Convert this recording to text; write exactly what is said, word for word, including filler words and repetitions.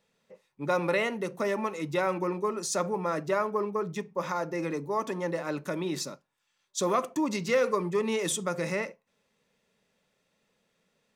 ngam rende koye mon e jangol ngol, sabu ma jangol ngol jippo ha degre goto nyande alkamisa. So waktuji jeegom joni e subaka he